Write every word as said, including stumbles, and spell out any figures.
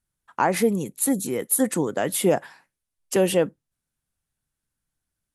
而是你自己自主的去，就是